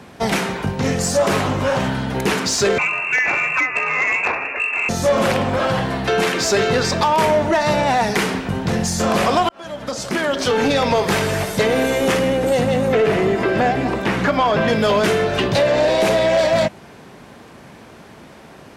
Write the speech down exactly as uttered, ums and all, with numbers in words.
It's over. Say, it's over. Say it's alright. It's over. A little bit of the spiritual hymn of amen. Come on, you know it.